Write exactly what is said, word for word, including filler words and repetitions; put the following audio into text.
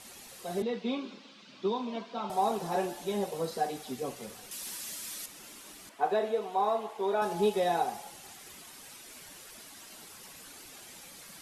पहले दिन दो मिनट का मौन धारण किए हैं बहुत सारी चीजों पे। अगर ये मौन तोड़ा नहीं गया